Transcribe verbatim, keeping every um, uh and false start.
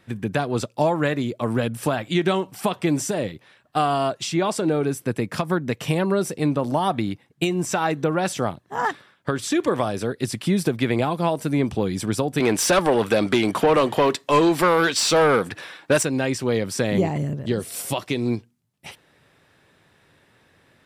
that that was already a red flag. You don't fucking say. Uh, she also noticed that they covered the cameras in the lobby inside the restaurant. Her supervisor is accused of giving alcohol to the employees, resulting in several of them being, quote unquote, overserved. That's a nice way of saying yeah, yeah, you're fucking